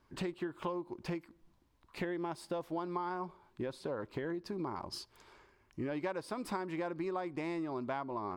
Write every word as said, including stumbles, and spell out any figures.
take your cloak, take, carry my stuff one mile? Yes, sir. Carry two miles. You know, you got to, sometimes you got to be like Daniel in Babylon.